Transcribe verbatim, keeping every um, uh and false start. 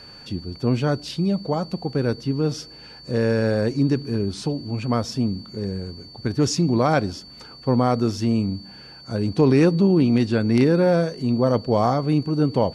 Então já tinha quatro cooperativas, é, inde, é, sol, vamos chamar assim, é, cooperativas singulares, formadas em, em Toledo, em Medianeira, em Guarapuava e em Prudentópolis.